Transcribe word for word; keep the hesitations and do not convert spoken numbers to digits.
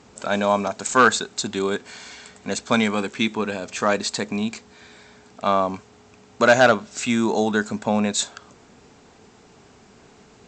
I know I'm not the first to do it, and there's plenty of other people that have tried this technique. Um, but I had a few older components